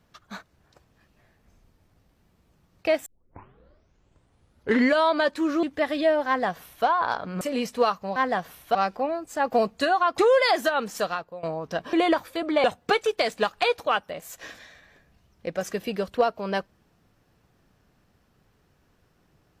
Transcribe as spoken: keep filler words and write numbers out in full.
Qu'est-ce? L'homme a toujours supérieur à la femme. C'est l'histoire qu'on à la femme raconte, ça qu'on te raconte. Tous les hommes se racontent. Quelle est leur faiblesse, leur petitesse, leur étroitesse. Et parce que figure-toi qu'on a